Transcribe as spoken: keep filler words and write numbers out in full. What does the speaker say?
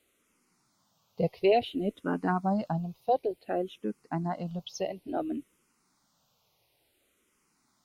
Der Querschnitt war dabei einem Viertelteilstück einer Ellipse entnommen.